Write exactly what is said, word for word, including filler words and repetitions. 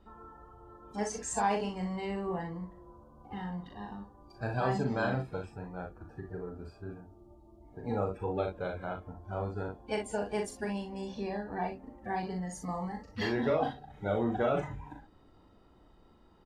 That's exciting and new and and. Uh, and how's it manifesting that particular decision? You know, to let that happen. How is that? It's a, it's bringing me here, right, right in this moment. There you go. Now we've got it.